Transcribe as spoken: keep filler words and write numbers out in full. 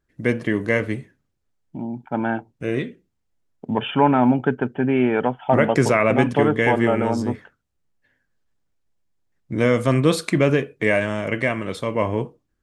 بدري وجافي. مم، تمام. ايه. برشلونة ممكن تبتدي راس حربة مركز على فيران بدري توريس وجافي ولا والناس دي. ليفاندوسكي؟ ليفاندوسكي بادئ يعني رجع من الإصابة أهو.